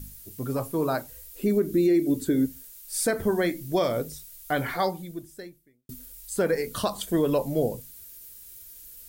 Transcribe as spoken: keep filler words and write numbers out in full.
because I feel like he would be able to separate words and how he would say things so that it cuts through a lot more.